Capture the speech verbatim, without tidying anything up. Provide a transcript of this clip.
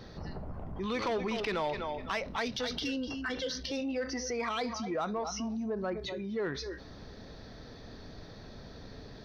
You look all weak and all. I I just came I just came here to say hi to you. I'm not seeing you in like two years.